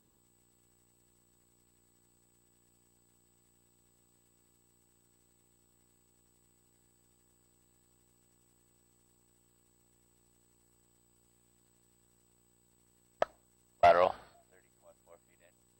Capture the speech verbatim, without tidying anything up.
Lateral, thirty point four feet in.